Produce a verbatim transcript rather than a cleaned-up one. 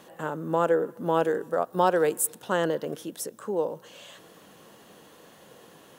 um, moder moder moderates the planet and keeps it cool.